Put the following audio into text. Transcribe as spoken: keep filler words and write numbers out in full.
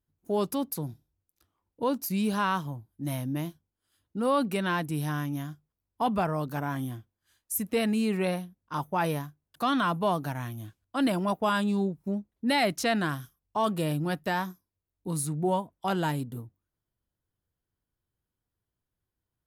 Kwa ụtụtụ, otu ihe ahụ na-eme. N'oge na-adịghị anya, ọ bara ọgaranya site n'ire akwa ya. Ka ọ na-aba ọgaranya, ọ na-enwekwa anya ukwu, na-eche na ọ ga-enweta ozugbo ọlaedo.